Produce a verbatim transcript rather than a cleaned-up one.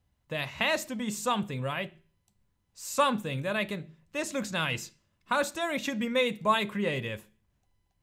There has to be something, right? Something that I can... This looks nice. How steering should be made by creative.